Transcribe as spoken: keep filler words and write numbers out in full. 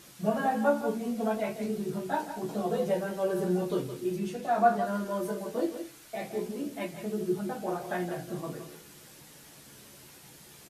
মনে রাখবা প্রতিদিন তোমাকে এক থেকে দুই ঘন্টা পড়তে হবে জেনারেল নলেজের মতোই। এই বিষয়টা আবার জেনারেল নলেজের মতোই এক প্রতিদিন এক থেকে দুই ঘন্টা পড়ার টাইম রাখতে হবে।